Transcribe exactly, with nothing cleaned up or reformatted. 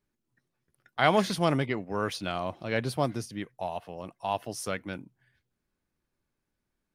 I almost just want to make it worse now. Like I just want this to be awful, an awful segment.